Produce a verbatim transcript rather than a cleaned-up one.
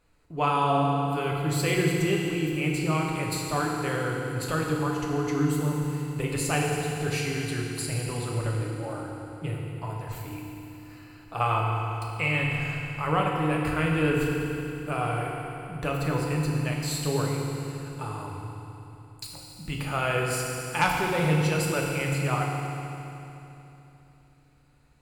While the Crusaders did leave Antioch and start their and started their march toward Jerusalem, they decided to keep their shoes or sandals or whatever they wore, you know, on their feet. Um, and ironically, that kind of uh, dovetails into the next story, um, because after they had just left Antioch,